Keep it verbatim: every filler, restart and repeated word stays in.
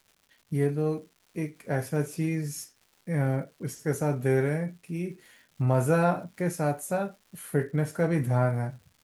ये लोग एक ऐसा चीज इसके साथ दे रहे हैं कि मजा के साथ साथ फिटनेस का भी ध्यान है।